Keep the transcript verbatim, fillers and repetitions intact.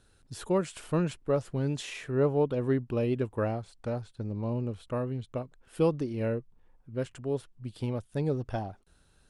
The scorched furnace-breath winds shriveled every blade of grass, dust, and the moan of starving stock filled the air. Vegetables became a thing of the past.